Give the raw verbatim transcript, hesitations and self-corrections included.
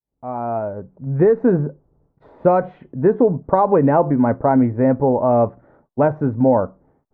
uh, this is such, this will probably now be my prime example of less is more.